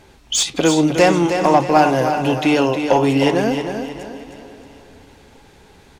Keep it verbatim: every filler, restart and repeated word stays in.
Si preguntem a la Plana d'Utiel o Villena,